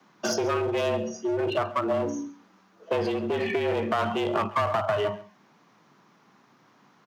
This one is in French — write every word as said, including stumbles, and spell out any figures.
La Seconde Guerre civile japonaise, ces unités furent réparties en trois bataillons.